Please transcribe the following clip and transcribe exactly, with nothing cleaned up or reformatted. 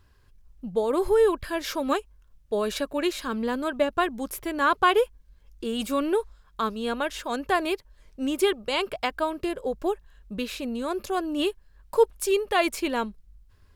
বড় হয়ে ওঠার সময় পয়সাকড়ি সামলানোর ব্যাপার বুঝতে না পারে এই জন্য আমি আমার সন্তানের নিজের ব্যাঙ্ক অ্যাকাউন্টের ওপর বেশি নিয়ন্ত্রণ নিয়ে খুব চিন্তায় ছিলাম।